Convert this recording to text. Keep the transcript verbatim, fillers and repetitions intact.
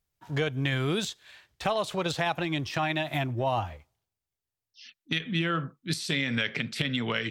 Good news. Tell us what is happening in China and why. You're seeing the continuation